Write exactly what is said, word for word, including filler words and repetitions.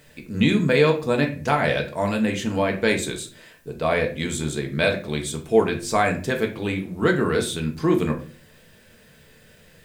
New Mayo Clinic diet on a nationwide basis. The diet uses a medically supported, scientifically rigorous, and proven